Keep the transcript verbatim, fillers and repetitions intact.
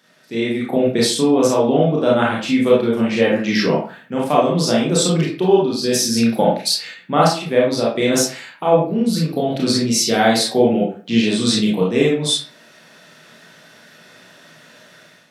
teve com pessoas ao longo da narrativa do Evangelho de João. Não falamos ainda sobre todos esses encontros, mas tivemos apenas alguns encontros iniciais, como de Jesus e Nicodemos,